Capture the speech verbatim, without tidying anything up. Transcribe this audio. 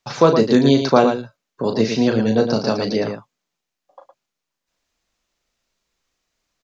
parfois des demi-étoiles pour définir une note intermédiaire.